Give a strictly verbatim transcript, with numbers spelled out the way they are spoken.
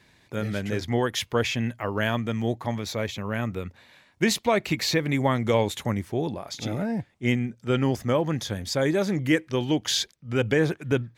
them, and true. There's more expression around them, more conversation around them. This bloke kicked seventy-one goals, twenty-four last year oh, yeah. in the North Melbourne team. So he doesn't get the looks, the best, the